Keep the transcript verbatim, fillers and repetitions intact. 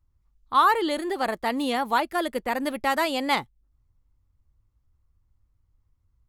ஆறுல இருந்து வர்ற தண்ணிய வாய்க்காலுக்கு திறந்து விட்டா தான் என்ன?